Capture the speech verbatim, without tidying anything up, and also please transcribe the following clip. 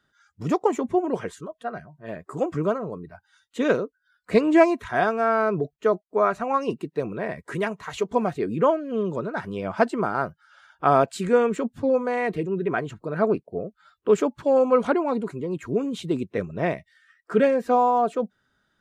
무조건 숏폼으로 갈 수는 없잖아요. 예, 그건 불가능한 겁니다. 즉 굉장히 다양한 목적과 상황이 있기 때문에 그냥 다 숏폼 하세요. 이런 거는 아니에요. 하지만 아, 지금 숏폼에 대중들이 많이 접근을 하고 있고 또 숏폼을 활용하기도 굉장히 좋은 시대이기 때문에 그래서 숏